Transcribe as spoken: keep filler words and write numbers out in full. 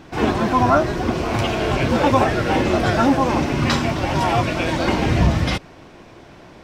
un poco más. Un poco más.